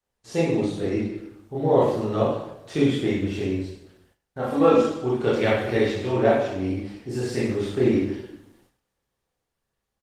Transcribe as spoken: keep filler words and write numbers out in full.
single speed or more often than not two speed machines. Now for most woodcutting applications all we actually need is a single speed.